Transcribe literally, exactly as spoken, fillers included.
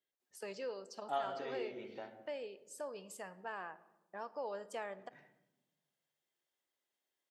所以就从小就会被受影响吧。然后过我的家人